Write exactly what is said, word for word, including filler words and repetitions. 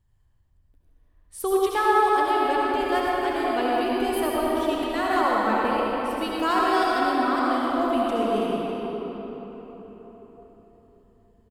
સૂચનાઓ અને વ્યક્તિગત અને વૈવિધ્યસભર શીખનારાઓ માટે સ્વીકાર્ય અને માન્ય હોવી જોઈએ.